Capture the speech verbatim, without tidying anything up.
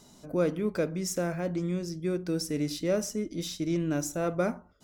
kuwa juu kabisa hadi nyuzi joto selisiasi ishirini na saba